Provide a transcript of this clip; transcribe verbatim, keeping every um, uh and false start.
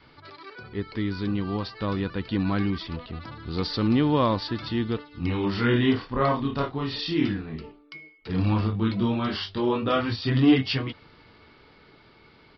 Это из-за него стал я таким малюсеньким. Засомневался тигр. Неужели и вправду такой сильный? Ты, может быть, думаешь, что он даже сильнее, чем я?